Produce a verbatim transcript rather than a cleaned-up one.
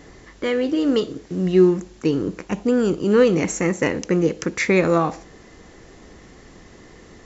that really made you think I think you know in that sense that when they portray a lot of